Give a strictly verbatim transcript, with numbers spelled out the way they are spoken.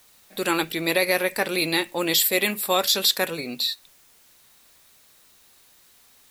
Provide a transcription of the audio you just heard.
durant la primera guerra carlina on es feren forts els carlins.